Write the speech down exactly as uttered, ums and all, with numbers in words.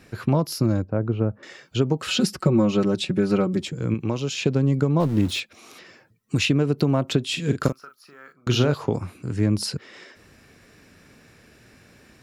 mocny, tak, że, że Bóg wszystko może dla ciebie zrobić. Możesz się do Niego modlić. Musimy wytłumaczyć koncepcję grzechu, więc